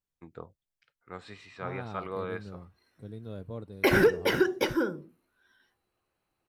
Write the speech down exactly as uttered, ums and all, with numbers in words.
No sé si sabías Ah, algo qué de eso. lindo, qué lindo deporte, chicos, ¿eh?